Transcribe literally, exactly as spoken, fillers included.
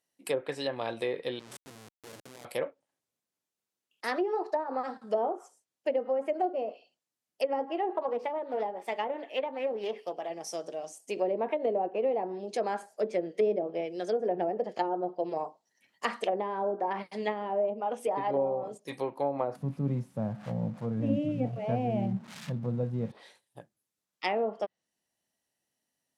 creo que se llamaba el de el vaquero. A mí me gustaba más dos, pero porque siento que el vaquero es como que ya cuando la sacaron era medio viejo para nosotros. Tipo, la imagen del vaquero era mucho más ochentero, que nosotros en los noventa estábamos como astronautas, naves, marcianos. Tipo, tipo como más futurista, como por ejemplo sí, re. el Buzz Lightyear. A mí me gustó